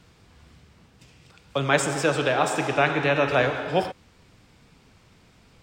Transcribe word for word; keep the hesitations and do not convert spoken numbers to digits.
Und meistens ist ja so der erste Gedanke, der da gleich hochkommt,